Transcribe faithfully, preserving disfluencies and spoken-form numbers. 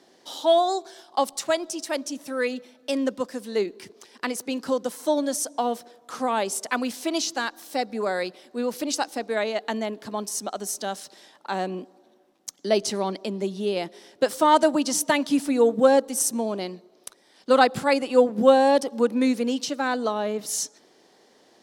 whole of twenty twenty-three in the book of Luke, and it's been called The Fullness of Christ, and we finished that February. We will finish that February and then come on to some other stuff um, later on in the year. But Father, we just thank you for your word this morning. Lord, I pray that your word would move in each of our lives.